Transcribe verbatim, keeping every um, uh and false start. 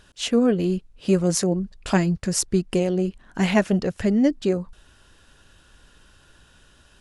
"Surely," he resumed, trying to speak gaily, "I haven't offended you."